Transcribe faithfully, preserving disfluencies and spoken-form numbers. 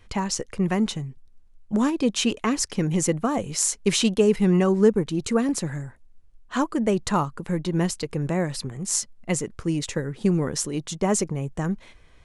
tacit convention. Why did she ask him his advice if she gave him no liberty to answer her? How could they talk of her domestic embarrassments, as it pleased her humorously to designate them,